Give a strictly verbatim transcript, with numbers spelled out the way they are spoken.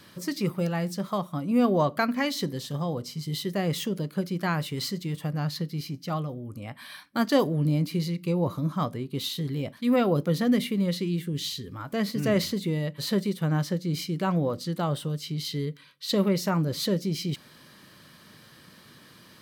自己回来之后因为我刚开始的时候我其实是在树德科技大学视觉传达设计系教了五年，那这五年其实给我很好的一个试炼，因为我本身的训练是艺术史嘛，但是在视觉设计传达设计系让我知道说其实社会上的设计系